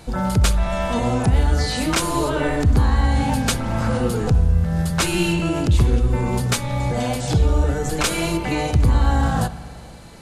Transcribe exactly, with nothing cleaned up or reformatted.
Or else your mind could be true that you're thinking of.